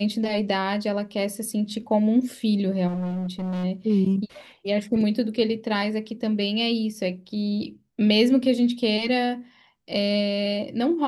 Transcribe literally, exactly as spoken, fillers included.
da idade, ela quer se sentir como um filho realmente, né? Sim. E, e acho que muito do que ele traz aqui também é isso, é que mesmo que a gente queira, é, não